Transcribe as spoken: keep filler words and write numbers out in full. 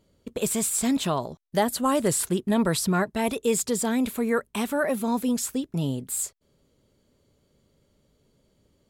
It's essential. That's why the Sleep Number Smart Bed is designed for your ever-evolving sleep needs.